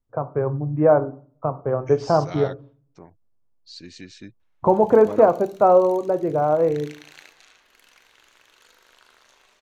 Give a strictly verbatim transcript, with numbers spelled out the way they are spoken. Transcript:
campeón mundial, campeón de Champions. Exacto. Sí, sí, sí. ¿Cómo crees que ha Bueno, afectado la llegada de él?